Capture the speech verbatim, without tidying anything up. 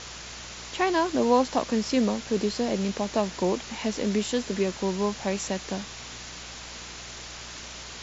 China, the world's top consumer, producer and importer of gold, has ambitions to be a global price setter.